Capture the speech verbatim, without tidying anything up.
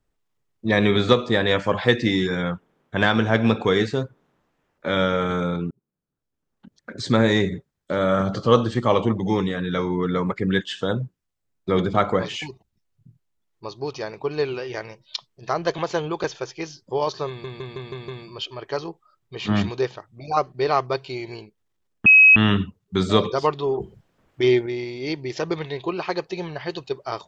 يعني بالظبط، يعني يا فرحتي آه، هنعمل هجمة كويسة. آه، اسمها ايه؟ آه، هتترد فيك على طول بجون، يعني لو لو ما كملتش، فاهم؟ لو دفاعك وحش. مظبوط. مظبوط، يعني كل ال... يعني انت عندك مثلا لوكاس فاسكيز، هو اصلا مش مركزه، مش مش امم. مدافع، بيلعب بيلعب باك يمين. امم، ده بالظبط. برضو بي... بي... ايه بيسبب ان كل حاجه بتيجي من ناحيته بتبقى